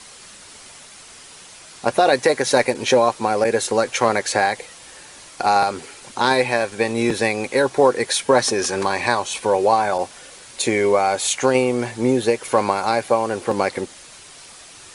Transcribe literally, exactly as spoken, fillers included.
I thought I'd take a second and show off my latest electronics hack. Um, I have been using Airport Expresses in my house for a while to uh, stream music from my iPhone and from my computer